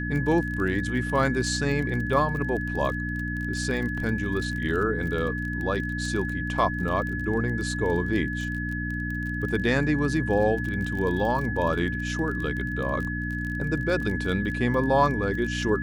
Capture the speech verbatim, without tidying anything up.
In both breeds, we find the same indomitable pluck, the same pendulous ear, and a light, silky topknot adorning the skull of each. But the Dandy was evolved into a long-bodied, short-legged dog, and the Bedlington became a long-legged, short